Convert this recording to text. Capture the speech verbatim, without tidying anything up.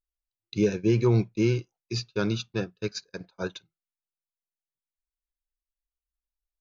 Die Erwägung D ist ja nicht mehr im Text enthalten.